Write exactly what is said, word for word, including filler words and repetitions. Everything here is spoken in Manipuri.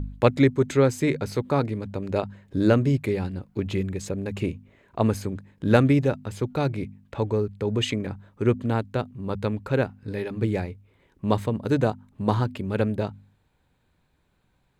ꯄꯇꯂꯤꯄꯨꯇ꯭ꯔ ꯑꯁꯤ ꯑꯁꯣꯀꯥꯒꯤ ꯃꯇꯝꯗ ꯂꯝꯕꯤ ꯀꯌꯥꯅ ꯎꯖꯖꯦꯟꯒ ꯁꯝꯅꯈꯤ ꯑꯃꯁꯨꯡ ꯂꯝꯕꯤꯗ ꯑꯁꯣꯀꯥꯒꯤ ꯊꯧꯒꯜ ꯇꯧꯕꯁꯤꯡꯅ ꯔꯨꯞꯅꯥꯊꯇ ꯃꯇꯝ ꯈꯔ ꯂꯩꯔꯝꯕ ꯌꯥꯏ, ꯃꯐꯝ ꯑꯗꯨꯗ ꯃꯍꯥꯛꯀꯤ ꯃꯔꯝꯗ